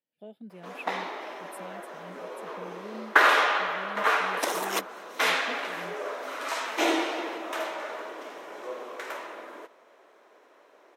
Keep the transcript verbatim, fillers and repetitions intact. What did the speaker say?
gesprochen. Sie haben schon die Zahl zweiundachtzig Millionen erwähnt, die es so gibt.